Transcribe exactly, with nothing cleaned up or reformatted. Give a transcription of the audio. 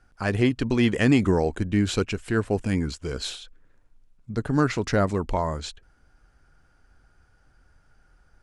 I'd hate to believe any girl could do such a fearful thing as this." The commercial traveler paused.